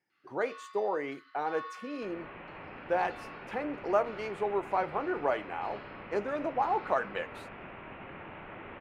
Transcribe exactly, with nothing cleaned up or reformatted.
Great story on a team that's ten, eleven games over five hundred right now, and they're in the wild card mix.